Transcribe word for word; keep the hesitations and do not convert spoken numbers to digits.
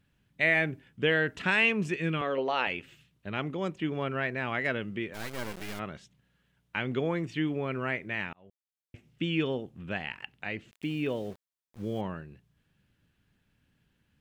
And there are times in our life, and I'm going through one right now. I gotta be, I gotta be honest. I'm going through one right now. I feel that. I feel worn.